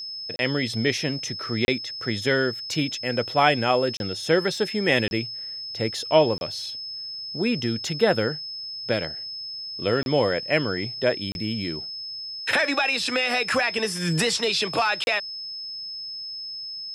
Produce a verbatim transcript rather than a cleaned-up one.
that Emory's mission to create, preserve, teach, and apply knowledge in the service of humanity takes all of us. We do together better. Learn more at emory dot e d u. Hey everybody, it's your man Head Crack, and this is the Dish Nation Podcast.